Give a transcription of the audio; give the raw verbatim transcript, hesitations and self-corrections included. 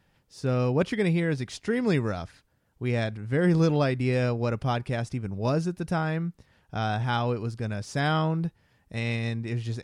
So what you're going to hear is extremely rough. We had very little idea what a podcast even was at the time, uh, how it was going to sound, and it was just